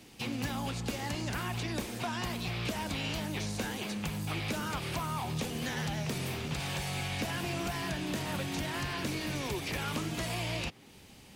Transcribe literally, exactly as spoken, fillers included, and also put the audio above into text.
You know it's getting hard to fight. You got me in your sight. I'm gonna fall tonight. Got me right and every time you come and